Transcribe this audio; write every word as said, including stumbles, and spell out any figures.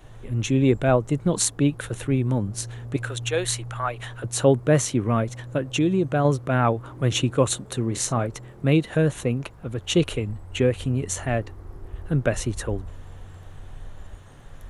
and Julia Bell did not speak for three months because Josie Pye had told Bessie Wright that Julia Bell's bow when she got up to recite made her think of a chicken jerking its head, and Bessie told